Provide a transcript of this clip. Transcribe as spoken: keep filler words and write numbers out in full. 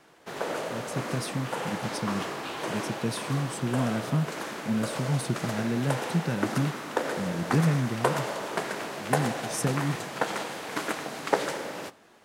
L'acceptation du personnage. L'acceptation, souvent à la fin, on a souvent ce parallèle-là tout à la fin. On a les deux mêmes gardes, l'une qui salue